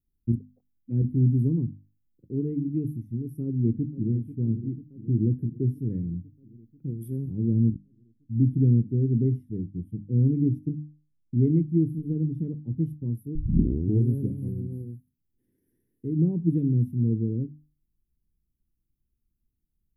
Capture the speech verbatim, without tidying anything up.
Belki ucuz ama oraya gidiyorsun şimdi sadece yakıt bile şu anki kurla kırk beş lira yani. Tabii canım. Abi hani bir kilometreye de beş lira yakıyorsun. E onu geçtim. Yemek yiyorsunuz zaten dışarıda ateş pahası. Bozuk yapar. E ne yapacağım ben şimdi hobi olarak?